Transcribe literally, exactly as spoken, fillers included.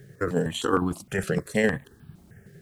universe or with different characters.